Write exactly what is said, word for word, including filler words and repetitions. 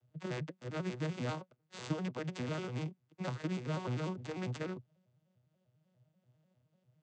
Ravi Dahiya సోనిపటి జిల్లాలోని నహ్రీ గ్రామంలో జన్మించారు.